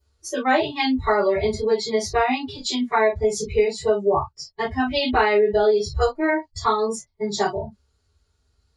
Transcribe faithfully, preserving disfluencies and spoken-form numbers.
The right-hand parlor into which an aspiring kitchen fireplace appears to have walked, accompanied by a rebellious poker, tongs, and shovel.